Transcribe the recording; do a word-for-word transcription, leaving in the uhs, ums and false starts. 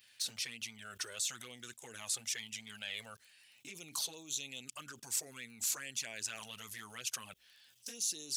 and changing your address, or going to the courthouse and changing your name, or even closing an underperforming franchise outlet of your restaurant. This is